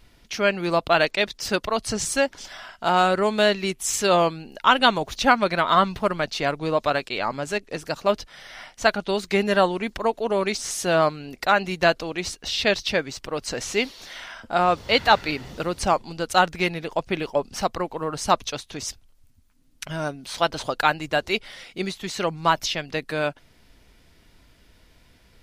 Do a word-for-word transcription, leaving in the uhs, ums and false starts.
ჩვენ ვილაპარაკებთ პროცესზე, რომელიც არ გამოგვრჩა, მაგრამ ამ ფორმატში არ გვილაპარაკია ამაზე. ეს გახლავთ საქართველოს გენერალური პროკურორის კანდიდატურის შერჩევის პროცესი. ეტაპი, როცა უნდა წარდგენილი ყოფილიყო საპროკურორო საბჭოსთვის სხვადასხვა კანდიდატი, იმისთვის რომ მათ შემდეგ